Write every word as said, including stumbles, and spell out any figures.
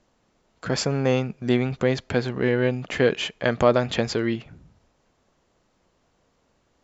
Crescent Lane Living Praise Presbyterian Church and Padang Chancery